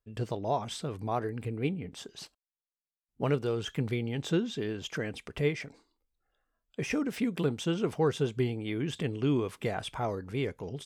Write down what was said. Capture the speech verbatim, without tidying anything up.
to the loss of modern conveniences. One of those conveniences is transportation. I showed a few glimpses of horses being used in lieu of gas-powered vehicles,